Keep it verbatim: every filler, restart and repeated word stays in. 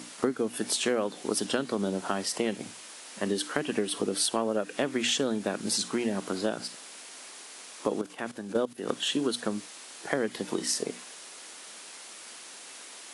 Virgo Fitzgerald was a gentleman of high standing, and his creditors would have swallowed up every shilling that Missus Greenow possessed. But with Captain Bellfield she was comparatively safe.